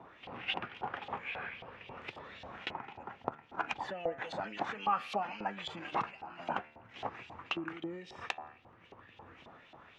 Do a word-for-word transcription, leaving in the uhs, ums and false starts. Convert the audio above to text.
Sorry, because I'm using my phone. I'm not using it. I'm gonna do this.